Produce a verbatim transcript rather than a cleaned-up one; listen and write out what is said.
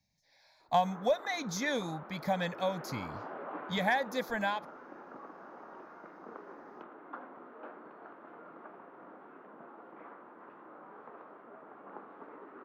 Um, what made you become an O T? You had different op-